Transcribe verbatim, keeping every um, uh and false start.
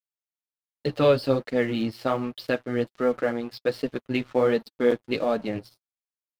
It also carries some separate programming specifically for its Berkeley audience.